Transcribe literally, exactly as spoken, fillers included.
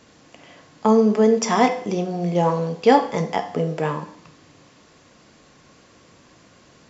Ong Boon Tat, Lim Leong Geok and Edwin Brown